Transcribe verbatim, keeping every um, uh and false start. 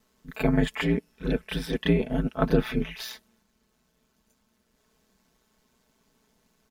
chemistry, electricity, and other fields.